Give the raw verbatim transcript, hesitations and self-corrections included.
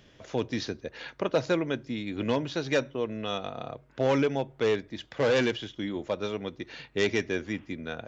φωτίσετε. Πρώτα θέλουμε τη γνώμη σας για τον α, πόλεμο περί της προέλευσης του ιού. Φαντάζομαι ότι έχετε δει την α,